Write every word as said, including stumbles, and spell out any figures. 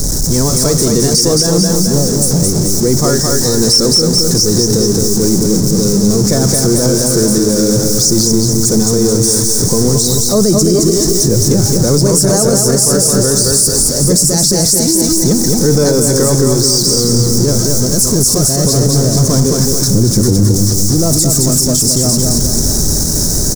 You know what fight they didn't slow down? Ray Park and Ahsoka, because they did the, the, the, the mocap for that, for the uh, season finale of the Clone Wars. Oh, they did? Yeah, yeah, that was Wait, so that was Ray Park versus, versus Ashley Eckstein? Yeah, or the, the girl who was, uh, yeah, yeah. That's cool as fuck. I actually, I'm fine. We love two for one specials, yeah.